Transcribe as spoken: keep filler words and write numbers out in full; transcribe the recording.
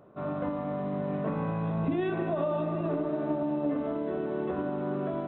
Here for you.